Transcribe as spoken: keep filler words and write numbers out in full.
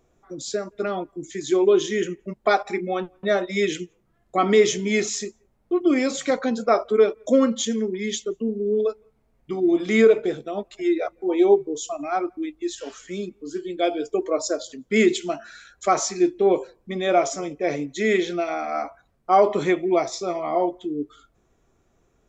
com centrão, com fisiologismo, com patrimonialismo, com a mesmice, tudo isso que a candidatura continuista do Lula, do Lira, perdão, que apoiou o Bolsonaro do início ao fim, inclusive engavetou o processo de impeachment, facilitou mineração em terra indígena, autorregulação, auto,